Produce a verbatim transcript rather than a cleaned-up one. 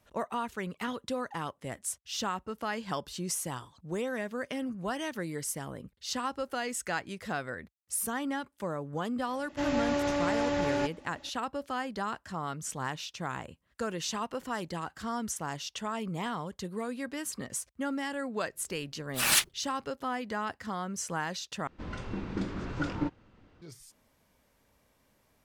or offering outdoor outfits, Shopify helps you sell. Wherever and whatever you're selling, Shopify's got you covered. Sign up for a one dollar per month trial period at shopify.com slash try. Go to shopify.com slash try now to grow your business, no matter what stage you're in. Shopify.com slash try. Just